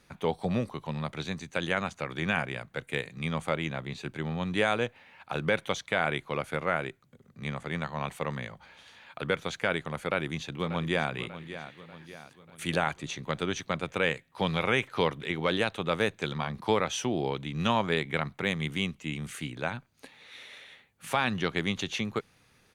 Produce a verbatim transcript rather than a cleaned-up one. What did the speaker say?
o comunque con una presenza italiana straordinaria, perché Nino Farina vinse il primo mondiale, Alberto Ascari con la Ferrari, Nino Farina con Alfa Romeo, Alberto Ascari con la Ferrari vinse due mondiali, due mondiali, due mondiali filati cinquantadue cinquantatré, con record eguagliato da Vettel ma ancora suo di nove gran premi vinti in fila. Fangio che vince cinque